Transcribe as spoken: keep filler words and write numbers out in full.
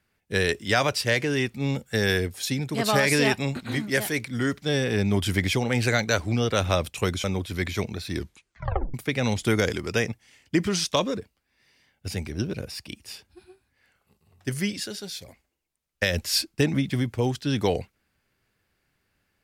Uh, jeg var tagget i den. Uh, Signe, du jeg var tagget også, ja. i den. Vi, jeg fik løbende notifikationer. Hver eneste gang, der er hundrede, der har trykket sådan en notifikation, der siger, fik jeg nogle stykker i løbet af dagen. Lige pludselig stoppede det. Og tænkte, jeg ved, hvad der er sket. Det viser sig så, at den video, vi postede i går,